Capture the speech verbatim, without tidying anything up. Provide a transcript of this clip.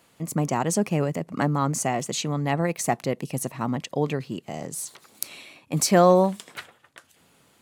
My dad is okay with it, but my mom says that she will never accept it because of how much older he is. Until